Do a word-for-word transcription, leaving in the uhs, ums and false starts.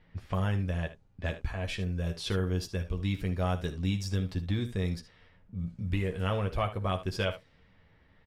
find that that passion, that service, that belief in God that leads them to do things. Be it, and I want to talk about this after.